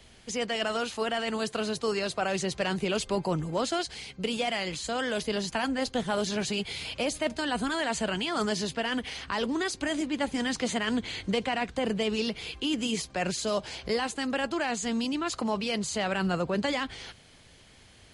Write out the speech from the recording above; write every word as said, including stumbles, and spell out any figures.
siete grados fuera de nuestros estudios. Para hoy se esperan cielos poco nubosos, brillará el sol, los cielos estarán despejados, eso sí, excepto en la zona de la serranía, donde se esperan algunas precipitaciones que serán de carácter débil y disperso. Las temperaturas mínimas, como bien se habrán dado cuenta ya,